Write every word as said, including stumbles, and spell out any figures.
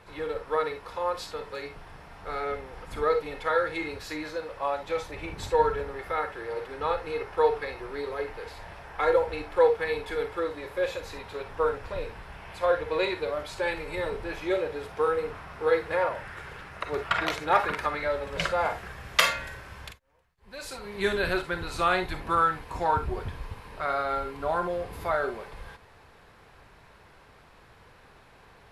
unit running constantly um, throughout the entire heating season on just the heat stored in the refractory. I do not need a propane to relight this. I don't need propane to improve the efficiency to burn clean. It's hard to believe that I'm standing here that this unit is burning right now. With, there's nothing coming out of the stack. This unit has been designed to burn cordwood, uh, normal firewood.